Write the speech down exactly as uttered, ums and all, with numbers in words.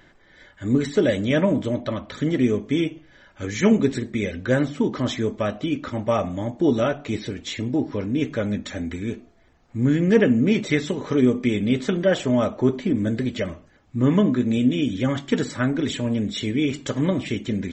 Mixla Nierong Zongtang Tniriopi, Zhongzbi, Gansu Kansiopati, Kamba Mampula, Kisur Chimbu Horni Kang Tandi. Munger Miteso Kriopi, Nitzenda Shonga Koti Mendijang, Mumungini, Youngster Sangal Shonin Chivi, Turnang Shaking